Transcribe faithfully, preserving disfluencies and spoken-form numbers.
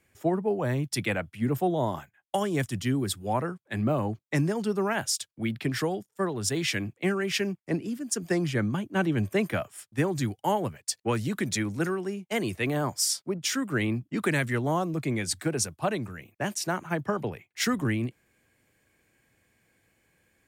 affordable way to get a beautiful lawn. All you have to do is water and mow, and they'll do the rest. Weed control, fertilization, aeration, and even some things you might not even think of. They'll do all of it, while you can do literally anything else. With TruGreen, you can have your lawn looking as good as a putting green. That's not hyperbole. TruGreen